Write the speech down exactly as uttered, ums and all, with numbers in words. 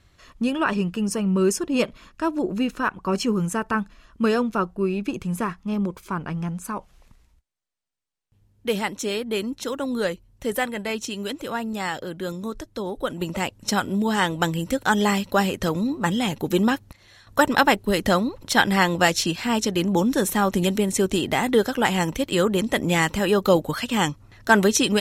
Những loại hình kinh doanh mới xuất hiện, các vụ vi phạm có chiều hướng gia tăng. Mời ông và quý vị thính giả nghe một phản ánh ngắn sau. Để hạn chế đến chỗ đông người, thời gian gần đây chị Nguyễn Thị Oanh nhà ở đường Ngô Tất Tố, quận Bình Thạnh chọn mua hàng bằng hình thức online qua hệ thống bán lẻ của Vinmart. Quét mã vạch của hệ thống, chọn hàng và chỉ hai cho đến bốn giờ sau thì nhân viên siêu thị đã đưa các loại hàng thiết yếu đến tận nhà theo yêu cầu của khách hàng. Còn với chị Nguyễn